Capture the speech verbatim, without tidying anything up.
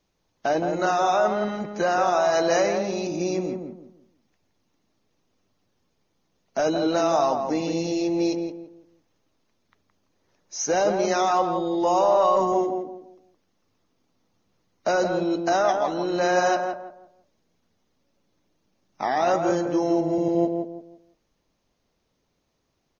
أنعمت عليهم العظيم سمع الله الأعلى عبده